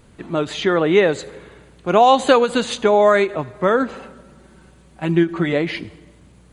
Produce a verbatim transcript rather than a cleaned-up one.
It most surely is, but also as a story of birth and new creation.